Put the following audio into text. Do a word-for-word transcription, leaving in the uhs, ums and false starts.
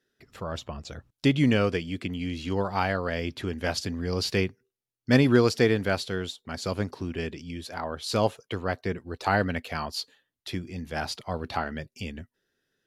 for our sponsor. Did you know that you can use your I R A to invest in real estate? Many real estate investors, myself included, use our self-directed retirement accounts to invest our retirement in